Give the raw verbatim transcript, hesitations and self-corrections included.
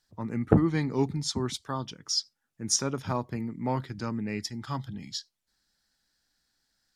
on improving open source projects instead of helping market-dominating companies.